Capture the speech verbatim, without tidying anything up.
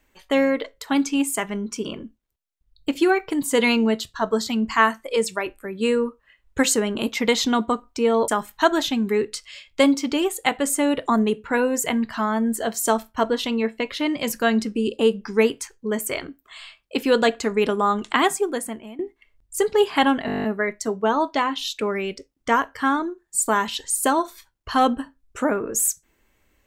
third, twenty seventeen. If you are considering which publishing path is right for you, pursuing a traditional book deal self-publishing route, then today's episode on the pros and cons of self-publishing your fiction is going to be a great listen. If you would like to read along as you listen in, simply head on over to well dash storied dot com slash self pub pros.